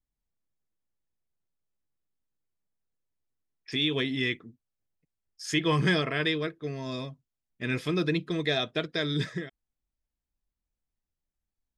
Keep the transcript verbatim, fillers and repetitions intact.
Sí, güey, y eh, sí, como medio raro, igual como en el fondo tenés como que adaptarte al,